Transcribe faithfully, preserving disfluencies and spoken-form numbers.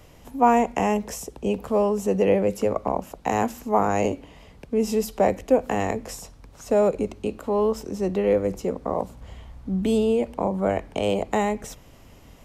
yx equals the derivative of fy with respect to x, so it equals the derivative of b over ax